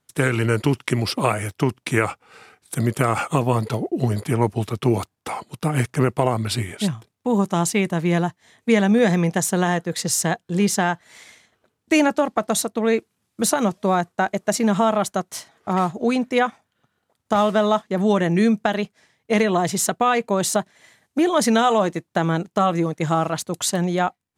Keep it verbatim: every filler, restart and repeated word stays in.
tieteellinen tutkimusaihe, tutkia, että mitä avantouinti lopulta tuottaa. Mutta ehkä me palaamme siihen sitten. Puhutaan siitä vielä, vielä myöhemmin tässä lähetyksessä lisää. Tiina Torppa, tuossa tuli sanottua, että, että sinä harrastat uh, uintia talvella ja vuoden ympäri erilaisissa paikoissa. Milloin sinä aloitit tämän talviuintiharrastuksen ja